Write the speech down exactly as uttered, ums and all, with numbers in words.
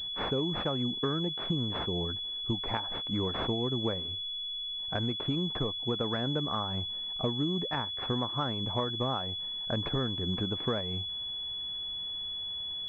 so shall you earn a king's sword, who cast your sword away. And the king took with a random eye a rude axe from a hind hard by, and turned him to the fray.